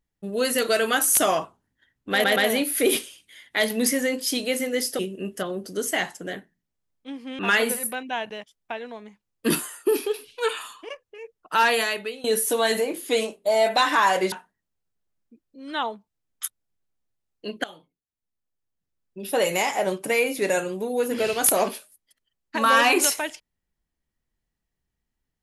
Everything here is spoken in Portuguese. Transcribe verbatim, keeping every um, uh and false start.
Duas e agora uma só. Mas, mas É. enfim, as músicas antigas ainda estão. Então, tudo certo, né? Uhum. A banda Mas, debandada. Fale o nome. ai, ai, bem isso. Mas enfim, é Barrares. Não. Então, me falei, né? Eram três, viraram duas, agora uma só. Agora vamos à Mas, parte.